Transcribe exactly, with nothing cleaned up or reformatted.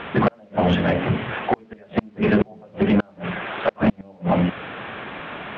抜かないかもしれない。こういった野心的な合法的な作品を